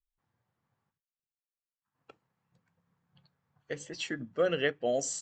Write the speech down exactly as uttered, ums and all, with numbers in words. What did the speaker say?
Et c'est une bonne réponse.